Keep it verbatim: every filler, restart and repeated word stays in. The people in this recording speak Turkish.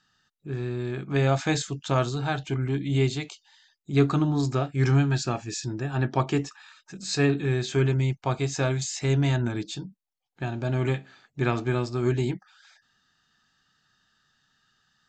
e, veya fast food tarzı her türlü yiyecek yakınımızda, yürüme mesafesinde. Hani paket se- e, söylemeyi, paket servis sevmeyenler için. Yani ben öyle biraz biraz da öyleyim.